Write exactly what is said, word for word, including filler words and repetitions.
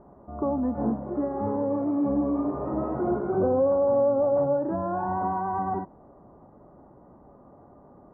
come tu sei.